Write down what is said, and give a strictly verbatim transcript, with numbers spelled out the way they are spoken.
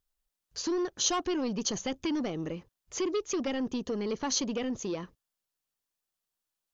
S U N sciopero il diciassette novembre. Servizio garantito nelle fasce di garanzia.